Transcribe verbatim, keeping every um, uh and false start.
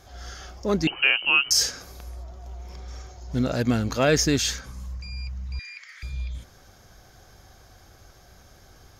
Und die wenn er einmal im Kreis ist.